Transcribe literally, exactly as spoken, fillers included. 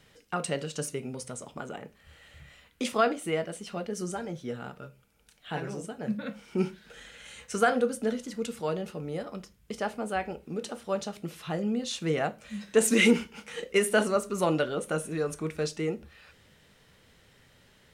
Authentisch, deswegen muss das auch mal sein. Ich freue mich sehr, dass ich heute Susanne hier habe. Hallo, Hallo. Susanne. Susanne, du bist eine richtig gute Freundin von mir und ich darf mal sagen, Mütterfreundschaften fallen mir schwer. Deswegen ist das was Besonderes, dass wir uns gut verstehen.